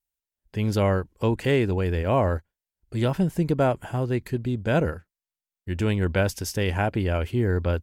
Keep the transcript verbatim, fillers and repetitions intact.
Things are okay the way they are, but you often think about how they could be better. You're doing your best to stay happy out here, but